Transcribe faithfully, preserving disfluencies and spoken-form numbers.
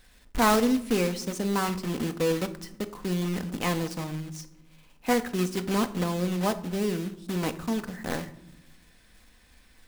Proud and fierce as a mountain eagle looked the queen of the Amazons. Heracles did not know in what way he might conquer her.